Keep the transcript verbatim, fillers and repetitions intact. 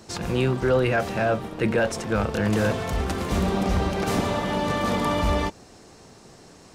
And you really have to have the guts to go out there and do it.